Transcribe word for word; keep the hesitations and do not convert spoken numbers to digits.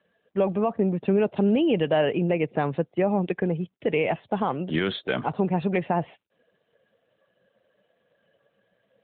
bloggbevakningen blev tvungen att ta ner det där inlägget sen, för att jag har inte kunnat hitta det i efterhand. Just det. Att hon kanske blev så här